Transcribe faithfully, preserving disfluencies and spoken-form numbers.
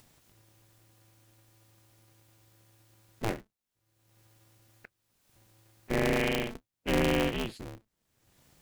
はい。えー、えー、いいですね。